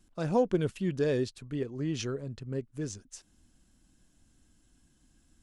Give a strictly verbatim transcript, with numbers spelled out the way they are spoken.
I hope in a few days to be at leisure and to make visits.